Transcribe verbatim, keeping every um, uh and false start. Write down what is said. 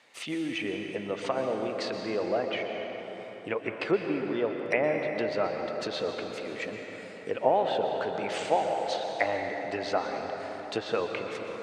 fusion in the final weeks of the election. You know, it could be real and designed to sow confusion. It also could be false and designed to sow confusion.